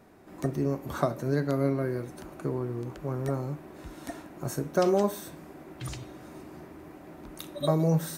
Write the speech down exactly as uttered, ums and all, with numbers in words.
Continua. Ja, tendría que haberlo abierto. Qué boludo. Bueno, nada. Aceptamos. Vamos